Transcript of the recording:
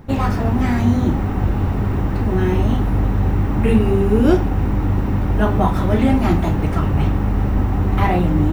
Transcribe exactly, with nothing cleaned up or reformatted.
เวลาเขาไงถูกไหมหรือลองบอกเขาว่าเลื่อนงานแต่งไปก่อนไหมอะไรอย่างนี้